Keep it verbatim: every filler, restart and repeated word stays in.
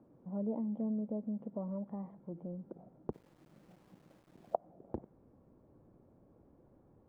حالی انجام میدادیم که با هم قهر بودیم.